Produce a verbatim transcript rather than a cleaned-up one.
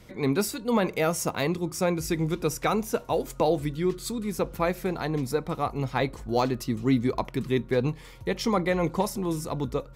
Das wird nur mein erster Eindruck sein, deswegen wird das ganze Aufbauvideo zu dieser Pfeife in einem separaten High-Quality-Review abgedreht werden. Jetzt schon mal gerne ein kostenloses Abo da